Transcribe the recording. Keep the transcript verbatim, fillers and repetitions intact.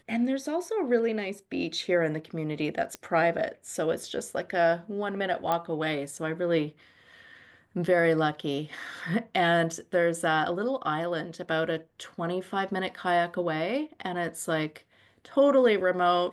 And there's also a really nice beach here in the community that's private, so it's just like a one-minute walk away, so I really am very lucky. And there's a, a little island about a twenty-five minute kayak away, and it's like totally remote.